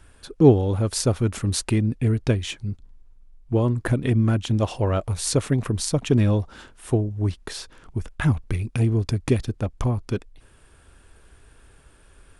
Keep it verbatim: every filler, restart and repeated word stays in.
All have suffered from skin irritation. One can imagine the horror of suffering from such an ill for weeks without being able to get at the part that